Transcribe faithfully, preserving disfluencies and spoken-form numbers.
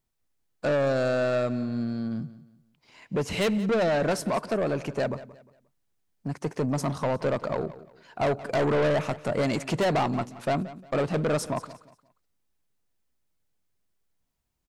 أم... بتحب الرسم اكتر ولا الكتابة؟ انك تكتب مثلا خواطرك او او او رواية حتى، يعني الكتابة عامة، فاهم؟ ولا بتحب الرسم اكتر؟